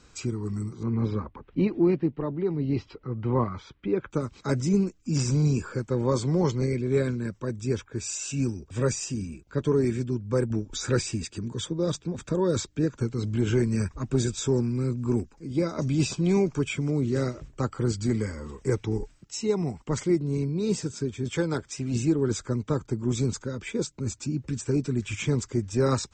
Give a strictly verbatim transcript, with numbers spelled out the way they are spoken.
на Запад. И у этой проблемы есть два аспекта. Один из них — это возможная или реальная поддержка сил в России, которые ведут борьбу с российским государством. Второй аспект — это сближение оппозиционных групп. Я объясню, почему я так разделяю эту тему. В последние месяцы чрезвычайно активизировались контакты грузинской общественности и представителей чеченской диаспоры